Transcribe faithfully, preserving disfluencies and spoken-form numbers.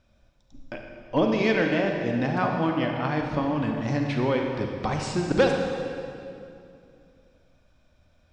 On the internet and now on your iPhone and Android devices, the best